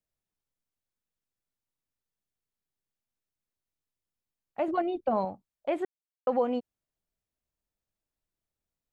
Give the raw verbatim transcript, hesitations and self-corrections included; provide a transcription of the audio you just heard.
Es bonito, eso es lo bonito.